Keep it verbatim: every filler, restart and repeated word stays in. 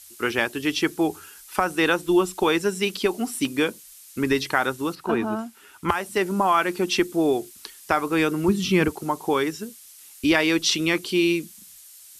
projeto de, tipo, fazer as duas coisas e que eu consiga me dedicar às duas coisas. Uhum. Mas teve uma hora que eu, tipo, tava ganhando muito dinheiro com uma coisa. E aí eu tinha que